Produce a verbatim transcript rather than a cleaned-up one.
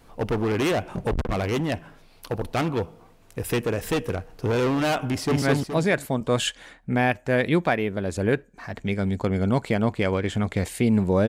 o por bulería, o por malagueña, o por tango, etcétera, etcétera. Viszont azért fontos, mert jó pár évvel ezelőtt, hát még amikor még a Nokia Nokia volt, és a Nokia Finn volt,